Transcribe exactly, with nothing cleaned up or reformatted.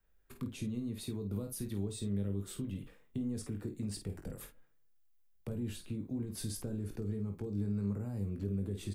В подчинении всего двадцать восемь мировых судей и несколько инспекторов. Парижские улицы стали в то время подлинным раем для многочисленных